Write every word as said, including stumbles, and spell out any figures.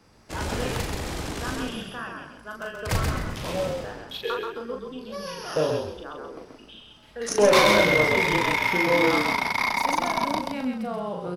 Absolutnie nie działo. Z Bogiem to